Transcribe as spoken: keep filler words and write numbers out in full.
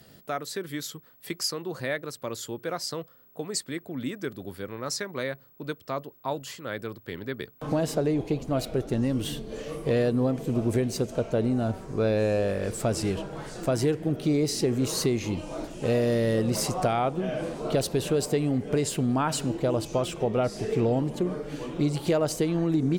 o serviço, fixando regras para sua operação, como explica o líder do governo na Assembleia, o deputado Aldo Schneider, do P M D B. Com essa lei, o que, que nós pretendemos, é, no âmbito do governo de Santa Catarina, é, fazer? Fazer com que esse serviço seja é, licitado, que as pessoas tenham um preço máximo que elas possam cobrar por quilômetro e de que elas tenham um limite